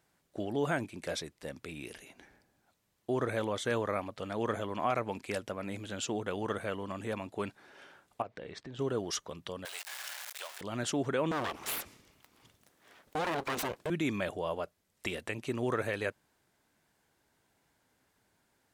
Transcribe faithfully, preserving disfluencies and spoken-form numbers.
kuuluu hänkin käsitteen piiriin. Urheilua seuraamaton ja urheilun arvon kieltävän ihmisen suhde urheiluun on hieman kuin ateistin suhde uskontoon, eli jonkinlainen suhde on olemassa. Urheilukansan ydinmehua ovat tietenkin urheilijat.